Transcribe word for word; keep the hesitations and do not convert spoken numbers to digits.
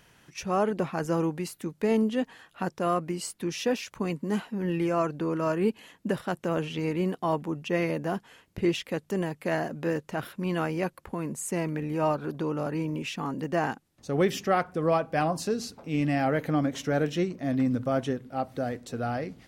و چهار دو هزار و بیست و پنج حتی بیست و شش ممیز نه میلیارد دلاری ده خطا جیرین آبودجه ده پیش کتنه که به تخمین یک ممیز سه میلیارد دلاری نشان ده. So we've struck the right balances in our economic strategy and in the budget update today.